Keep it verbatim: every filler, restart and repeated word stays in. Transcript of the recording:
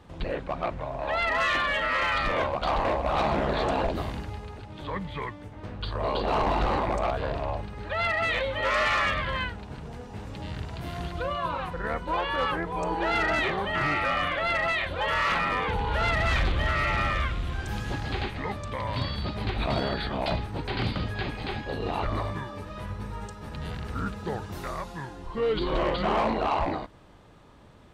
Sunset. Работа выполнена. Хорошо. Ладно. Итак, да, ладно.